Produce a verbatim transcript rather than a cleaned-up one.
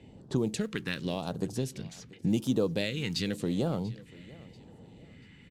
to interpret that law out of existence. Nikki Dobey and Jennifer Young